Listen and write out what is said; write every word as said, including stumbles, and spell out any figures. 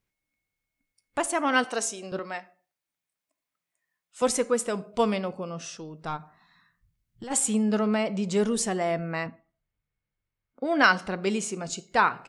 Passiamo a un'altra sindrome. Forse questa è un po' meno conosciuta. La sindrome di Gerusalemme. Un'altra bellissima città